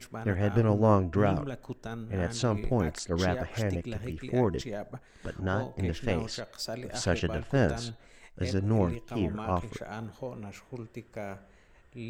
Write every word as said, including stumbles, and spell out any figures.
There had been a long drought, and at some points the Rappahannock could be forded, but not in the face of such a defense as the North here offered.